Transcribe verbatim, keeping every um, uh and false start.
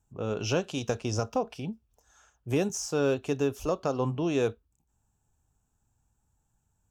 rzeki i takiej zatoki, więc kiedy flota ląduje